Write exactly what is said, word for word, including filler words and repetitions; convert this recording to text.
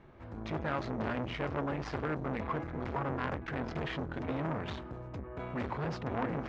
two thousand nine Chevrolet Suburban equipped with automatic transmission could be yours. Request more information.